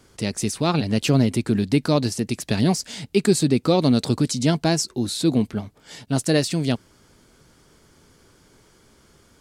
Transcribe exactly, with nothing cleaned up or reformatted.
accessoire, la nature n'a été que le décor de cette expérience et que ce décor dans notre quotidien passe au second plan. L'installation vient